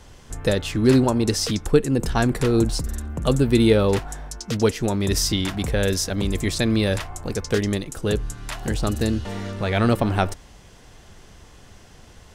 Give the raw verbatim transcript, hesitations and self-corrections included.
that you really want me to see, put in the time codes of the video what you want me to see, because I mean, if you're sending me a like a thirty minute clip or something, like I don't know if I'm gonna have to